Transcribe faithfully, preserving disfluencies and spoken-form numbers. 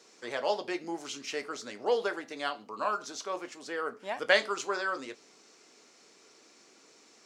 They had all the big movers and shakers, and they rolled everything out, and Bernard Zyskovich was there, and yeah. the bankers were there, and the